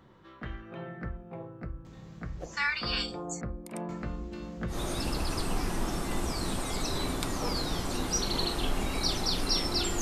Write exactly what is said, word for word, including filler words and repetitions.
thirty-eight.